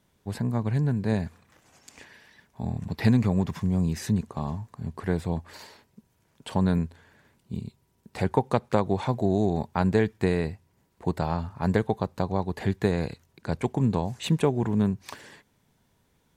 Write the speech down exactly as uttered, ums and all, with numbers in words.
생각을 했는데 어, 뭐 되는 경우도 분명히 있으니까 그래서 저는 이 될 것 같다고 하고 안 될 때보다 안 될 것 같다고 하고 될 때가 조금 더 심적으로는